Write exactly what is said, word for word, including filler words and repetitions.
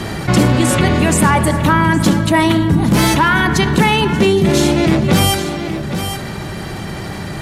Do you split your sides at Pontchartrain, Pontchartrain Beach?